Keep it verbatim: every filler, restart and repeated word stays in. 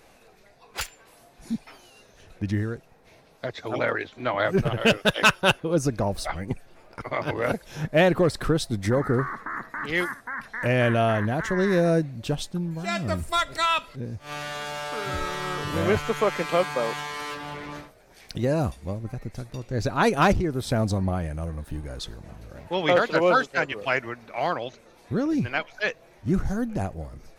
Did you hear it? That's hilarious. No, I have not heard it. It was a golf swing. Oh, really? And, of course, Chris the Joker. You. And, uh, naturally, uh, Justin Brown. Shut the fuck up! Yeah. We missed the fucking tugboat. Yeah, well, we got the tugboat there. So I, I hear the sounds on my end. I don't know if you guys hear them. Right? Well, we oh, heard so the first time you played with Arnold. Really? And that was it. You heard that one.